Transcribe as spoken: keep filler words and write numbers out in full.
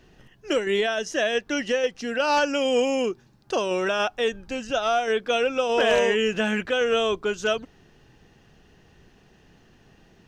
नुरिया से तुझे चुरा लूं, थोड़ा इंतजार कर लो, मेरी धड़कनों को सब